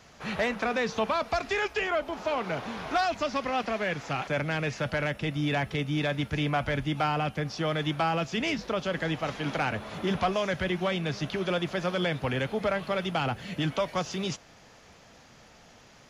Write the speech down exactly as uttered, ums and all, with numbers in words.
Entra adesso, fa partire il tiro e Buffon l'alza sopra la traversa. Hernanes per Khedira, Khedira di prima per Dybala, attenzione Dybala sinistro, cerca di far filtrare il pallone per Higuain, si chiude la difesa dell'Empoli, recupera ancora Dybala, il tocco a sinistra.